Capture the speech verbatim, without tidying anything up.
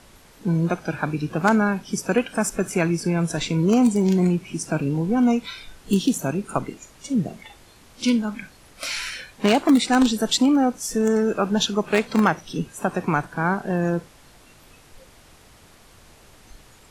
doktor habilitowana, historyczka specjalizująca się między innymi w historii mówionej i historii kobiet. Dzień dobry. Dzień dobry. No ja pomyślałam, że zaczniemy od, od naszego projektu Matki, Statek Matka.